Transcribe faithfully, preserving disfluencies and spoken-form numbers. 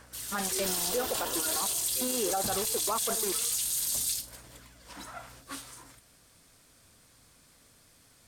มันเป็นเรื่องปกติเนาะที่เราจะรู้สึกว่าคนอื่น